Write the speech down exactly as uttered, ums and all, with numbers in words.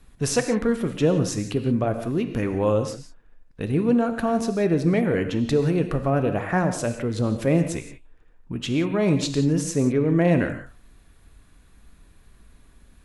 The second proof of jealousy given by Felipe was that he would not consummate his marriage until he had provided a house after his own fancy, which he arranged in this singular manner.